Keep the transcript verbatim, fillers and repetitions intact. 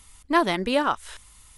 Now then, be off.